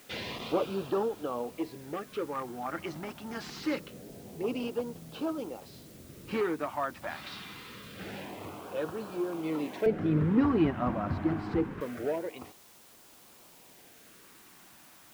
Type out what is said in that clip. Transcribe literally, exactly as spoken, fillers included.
What you don't know is much of our water is making us sick, maybe even killing us. Here are the hard facts. Every year, nearly twenty million of us get sick from water infection.